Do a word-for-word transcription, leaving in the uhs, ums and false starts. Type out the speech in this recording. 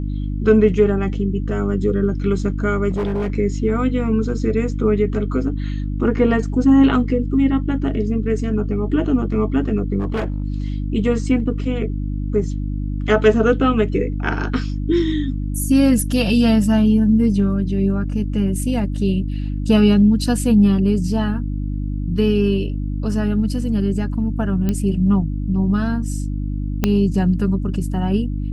donde yo era la que invitaba, yo era la que lo sacaba, yo era la que decía, oye, vamos a hacer esto, oye, tal cosa, porque la excusa de él, aunque él tuviera plata, él siempre decía, no tengo plata, no tengo plata, no tengo plata. Y yo siento que, pues, a pesar de todo me quedé, ah, Sí, es que y es ahí donde yo, yo iba que te decía que, que habían muchas señales ya de, o sea, había muchas señales ya como para uno decir no, no más, eh, ya no tengo por qué estar ahí.